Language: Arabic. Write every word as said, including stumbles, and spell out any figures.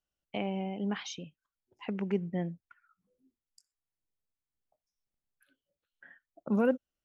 آه المحشي، بحبه جدا. برضه